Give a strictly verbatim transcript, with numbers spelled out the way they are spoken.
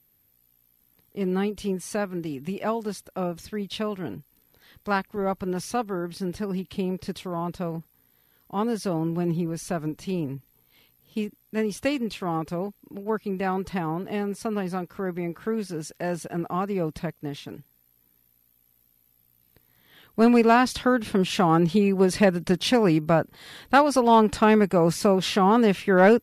In nineteen seventy, the eldest of three children, Black grew up in the suburbs until he came to Toronto on his own when he was seventeen. He then he stayed in Toronto, working downtown and sometimes on Caribbean cruises as an audio technician. When we last heard from Sean, he was headed to Chile, but that was a long time ago. So, Sean, if you're out